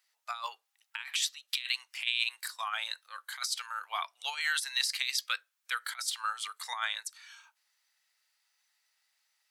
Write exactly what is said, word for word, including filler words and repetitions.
about actually getting paying client or customer, well, lawyers in this case, but their customers or clients,